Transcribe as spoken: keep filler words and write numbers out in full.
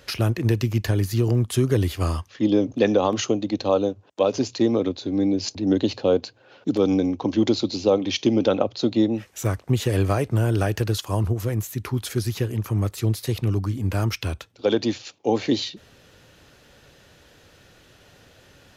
Deutschland in der Digitalisierung zögerlich war. Viele Länder haben schon digitale Wahlsysteme oder zumindest die Möglichkeit, über einen Computer sozusagen die Stimme dann abzugeben. Sagt Michael Weidner, Leiter des Fraunhofer Instituts für sichere Informationstechnologie in Darmstadt. Relativ häufig